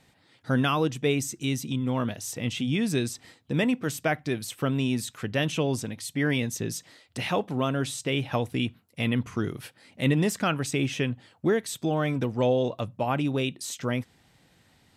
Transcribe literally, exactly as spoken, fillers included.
Her knowledge base is enormous, and she uses the many perspectives from these credentials and experiences to help runners stay healthy and improve. And in this conversation, we're exploring the role of body weight strength